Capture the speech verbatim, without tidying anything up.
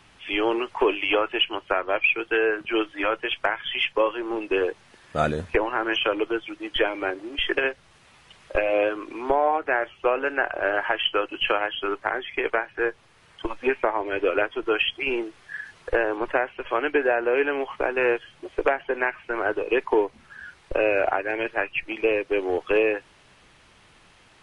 فیون کلیاتش مصوب شده، جزئیاتش بخشیش باقی مونده بله. که اون هم انشالله به زودی جمع‌بندی میشه. ما در سال هشتاد و چهار هشتاد و پنج که بحث توزیع سهام عدالت رو داشتیم، متاسفانه به دلایل مختلف مثل بحث نقص مدارک و عدم تکمیل به موقع